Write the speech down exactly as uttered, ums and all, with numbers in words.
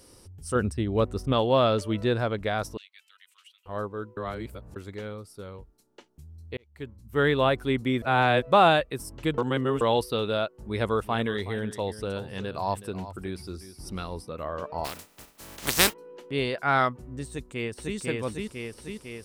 certainty what the smell was. We did have a gas leak at thirty-first and Harvard Drive years ago, so it could very likely be that. But it's good to remember also that we have a refinery here in Tulsa, and it often produces smells that are odd. Yeah, um, this is a case. This is a case.